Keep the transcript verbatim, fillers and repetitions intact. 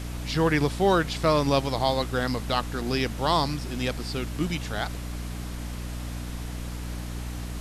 Geordi LaForge fell in love with a hologram of Doctor Leah Brahms in the episode Booby Trap.